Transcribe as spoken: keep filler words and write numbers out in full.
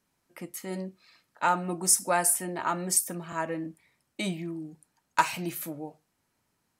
كتن أم جسقاسن أم مستمهارن إيو أحلفوه